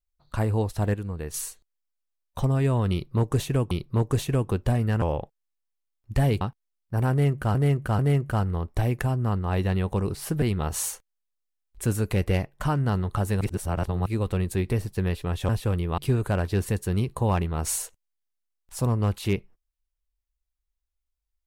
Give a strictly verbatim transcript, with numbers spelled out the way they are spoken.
解放されるのです。このように黙示録に黙示録だいなな章、第ななねんかん年間年間の大観難の間に起こるすべています。続けて、観難の風が吹きさらの出来事について説明しましょう。なな章にはきゅうからじゅっ節にこうあります。その後、